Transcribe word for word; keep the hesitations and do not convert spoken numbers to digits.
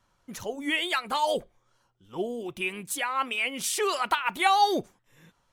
抽鸳鸯刀，炉鼎加冕射大雕。